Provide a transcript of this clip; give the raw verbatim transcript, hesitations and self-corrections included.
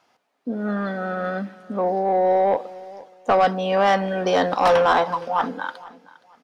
อืมรู้แต่วันนี้แวนเรียนออนไลน์ทั้งวันอะ